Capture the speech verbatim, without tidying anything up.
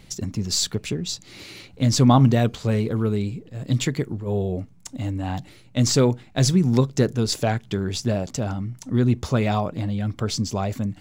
and through the scriptures. And so mom and dad play a really uh, intricate role in that. And so as we looked at those factors that um, really play out in a young person's life and